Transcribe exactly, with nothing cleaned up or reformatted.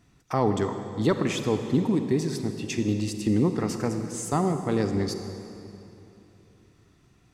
Аудио. Я прочитал книгу и тезисно в течение десяти минут рассказываю самые полезные истории.